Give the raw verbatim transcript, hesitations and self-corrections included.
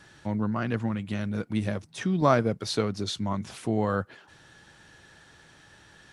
I'll remind everyone again that we have two live episodes this month for